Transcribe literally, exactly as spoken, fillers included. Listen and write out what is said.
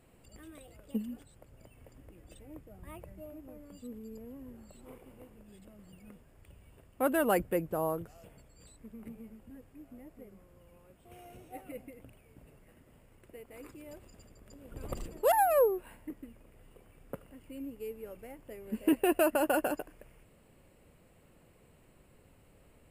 Oh, they're like big dogs. Say thank you. Woo! I seen he gave you a bath over there.